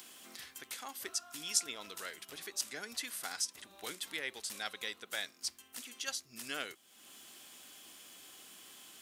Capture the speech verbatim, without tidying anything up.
The car fits easily on the road, but if it's going too fast, it won't be able to navigate the bends, and you just know